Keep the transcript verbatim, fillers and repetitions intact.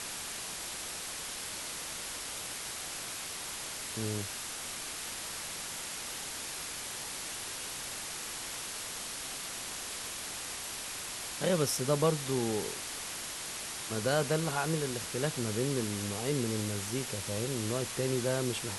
إمم. أيوه بس ده برضه ما ده ده اللي عامل الاختلاف ما بين النوعين من المزيكا فاهم، النوع التاني ده مش مح